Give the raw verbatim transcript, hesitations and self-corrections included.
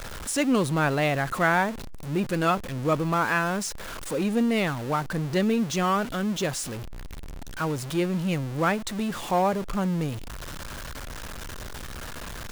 "Signals, my lad," I cried, leaping up and rubbing my eyes, for even now, while condemning John unjustly, I was giving him right to be hard upon me.